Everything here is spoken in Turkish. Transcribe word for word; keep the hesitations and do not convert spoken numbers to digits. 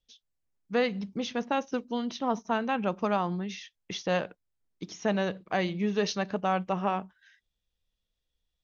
Ve gitmiş mesela sırf bunun için hastaneden rapor almış. İşte iki sene, ay yüz yaşına kadar daha